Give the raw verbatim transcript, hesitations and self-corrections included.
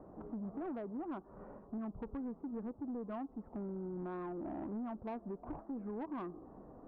activité, on va dire. Mais on propose aussi du répit de dents puisqu'on a mis en place des courts séjours